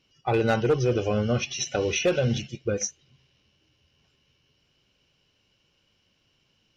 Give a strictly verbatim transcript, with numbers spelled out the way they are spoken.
ale na drodze do wolności stało siedem dzikich bestii.